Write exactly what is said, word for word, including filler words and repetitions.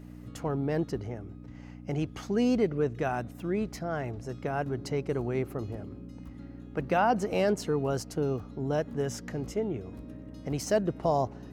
tormented him. And he pleaded with God three times that God would take it away from him. But God's answer was to let this continue. And he said to Paul,